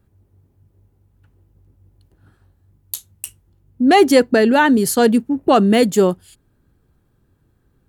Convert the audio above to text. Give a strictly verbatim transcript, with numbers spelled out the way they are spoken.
méje pẹ̀lú àmì ìṣọdipúpọ̀ mẹ́jọ.